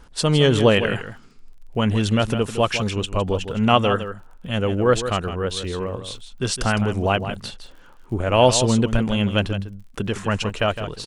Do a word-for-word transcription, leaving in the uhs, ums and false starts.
Some years, Some years later, later, when his Method, method of Fluxions was published, another and a worse controversy arose, this time with Leibniz, who had also independently invented the differential calculus.